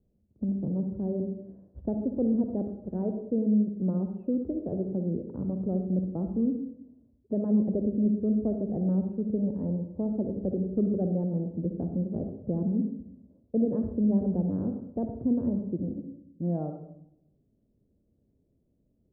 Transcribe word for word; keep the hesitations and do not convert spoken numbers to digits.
in Australien stattgefunden hat, gab es dreizehn Mass-Shootings, also quasi Amokläufe mit Waffen. Wenn man der Definition folgt, dass ein Mass-Shooting ein Vorfall ist, bei dem fünf oder mehr Menschen durch Waffengewalt sterben. In den achtzehn Jahren danach gab es keine einzigen. Ja.